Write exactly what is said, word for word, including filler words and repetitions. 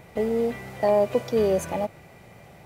beli uh, cookies karena